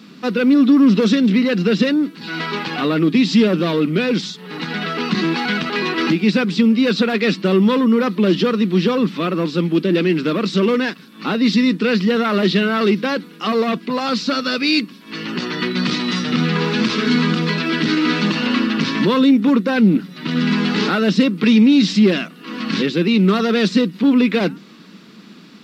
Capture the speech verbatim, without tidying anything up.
quatre mil duros, dos-cents bitllets de cent a la notícia del mes. I qui sap si un dia serà aquesta, el molt honorable Jordi Pujol, far dels embotellaments de Barcelona, ha decidit traslladar la Generalitat a la plaça de Vic. Molt important, ha de ser primícia, és a dir, no ha d'haver estat publicat.